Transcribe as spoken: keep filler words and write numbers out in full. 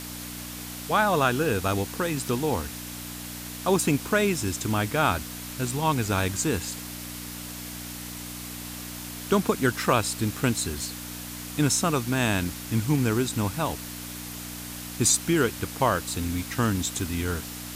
While I live, I will praise the Lord. I will sing praises to my God as long as I exist. Don't put your trust in princes, in a son of man in whom there is no help. His spirit departs and returns to the earth.